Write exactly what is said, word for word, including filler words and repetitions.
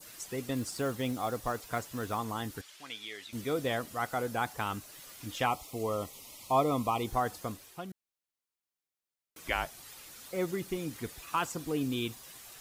They've been serving auto parts customers online for twenty years. You can go there, rock auto dot com, and shop for auto and body parts from hundreds. Got everything you could possibly need.